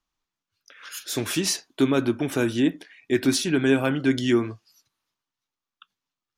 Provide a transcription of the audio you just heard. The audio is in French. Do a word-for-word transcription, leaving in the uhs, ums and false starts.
Son fils, Thomas de Pontfavier, est aussi le meilleur ami de Guillaume.